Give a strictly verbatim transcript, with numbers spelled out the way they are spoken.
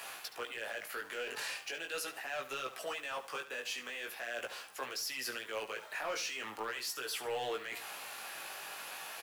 to put you ahead for good. Jenna doesn't have the point output that she may have had from a season ago, but how has she embraced this role and make